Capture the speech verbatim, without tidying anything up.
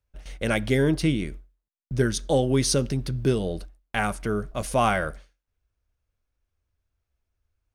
And I guarantee you, there's always something to build after a fire.